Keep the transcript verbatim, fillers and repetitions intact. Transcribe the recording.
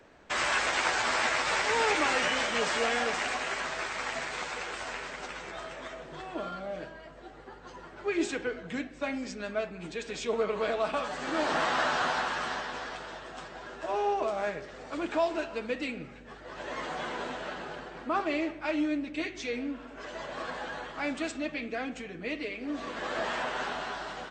Oh, my goodness, yes. Oh, aye. We used to put good things in the midden just to show we were well off, you know. Oh, aye. And we called it the midding. Mummy, are you in the kitchen? I'm just nipping down to the midding.